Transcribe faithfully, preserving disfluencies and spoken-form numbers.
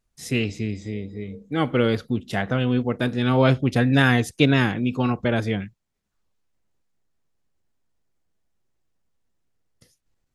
Sí, sí, sí, sí. No, pero escuchar también es muy importante. Yo no voy a escuchar nada, es que nada, ni con operación.